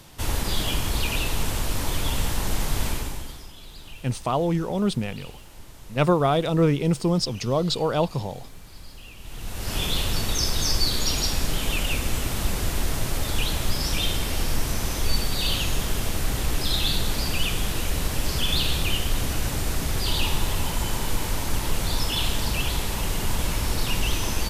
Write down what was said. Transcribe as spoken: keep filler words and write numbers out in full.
And follow your owner's manual. Never ride under the influence of drugs or alcohol.